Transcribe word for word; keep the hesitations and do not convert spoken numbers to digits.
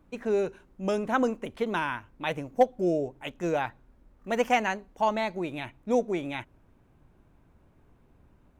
นี่คือมึงถ้ามึงติดขึ้นมาหมายถึงพวกกูไอ้เกลือไม่ได้แค่นั้นพ่อแม่กูอีกไงลูกกูอีกไง